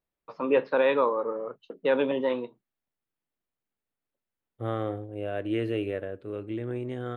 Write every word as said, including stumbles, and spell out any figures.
मौसम भी अच्छा रहेगा और छुट्टियां भी मिल जाएंगी। हाँ यार, ये सही कह रहा है तू, अगले महीने हाँ